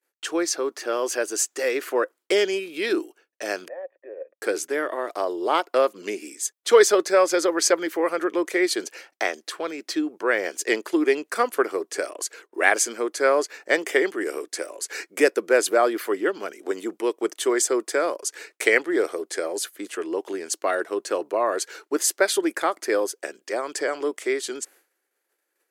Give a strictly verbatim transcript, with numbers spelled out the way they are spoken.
Choice Hotels has a stay for any you, and that's good, because there are a lot of me's. Choice Hotels has over seventy-four hundred locations and twenty-two brands, including Comfort Hotels, Radisson Hotels, and Cambria Hotels. Get the best value for your money when you book with Choice Hotels. Cambria Hotels feature locally inspired hotel bars with specialty cocktails and downtown locations